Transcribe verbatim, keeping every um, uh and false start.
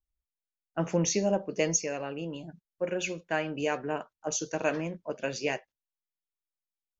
En funció de la potència de la línia, pot resultar inviable el soterrament o trasllat.